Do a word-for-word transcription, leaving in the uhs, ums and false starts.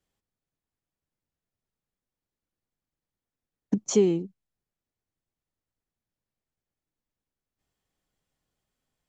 그치.